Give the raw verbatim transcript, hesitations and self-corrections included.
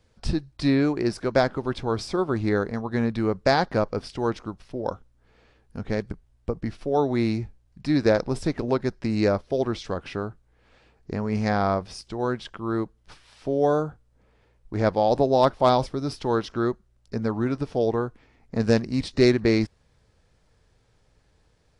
to do is go back over to our server here, and we're going to do a backup of storage group four. Okay, but, but before we do that, let's take a look at the uh, folder structure. And we have storage group four. We have all the log files for the storage group in the root of the folder, and then each database